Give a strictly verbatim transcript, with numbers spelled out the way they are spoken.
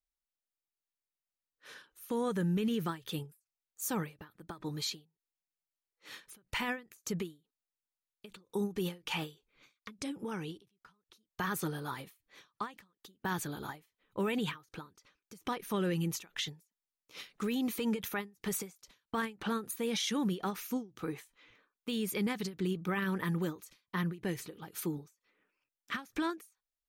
For the mini Vikings, sorry about the bubble machine. For parents-to-be, it'll all be okay. And don't worry if you can't keep basil alive. I can't keep basil alive, or any houseplant, despite following instructions. Green-fingered friends persist, buying plants they assure me are foolproof. These inevitably brown and wilt, and we both look like fools. Houseplants?